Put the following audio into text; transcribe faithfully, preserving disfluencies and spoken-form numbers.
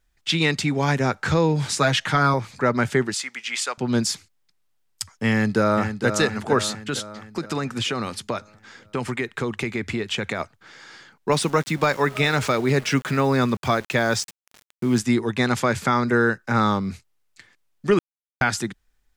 gnty.co slash Kyle. Grab my favorite C B G supplements. And, uh, and that's uh, it. And of course, and, just uh, click the link in the show notes. But don't forget code K K P at checkout. We're also brought to you by Organifi. We had Drew Canole on the podcast, who is the Organifi founder. Um, really fantastic